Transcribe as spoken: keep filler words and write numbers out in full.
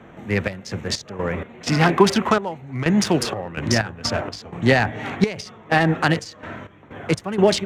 the events of this story. See, it goes through quite a lot of mental torment yeah. in this episode. Yeah. Yes. Um, and it's it's funny watching